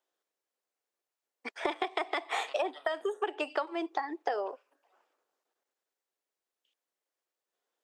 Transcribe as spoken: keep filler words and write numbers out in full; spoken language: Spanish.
Entonces, ¿por qué comen tanto?